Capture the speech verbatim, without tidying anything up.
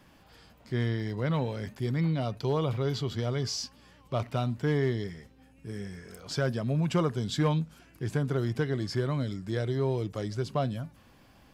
que, bueno, eh, tienen a todas las redes sociales bastante, eh, o sea, llamó mucho la atención esta entrevista que le hicieron el diario El País de España,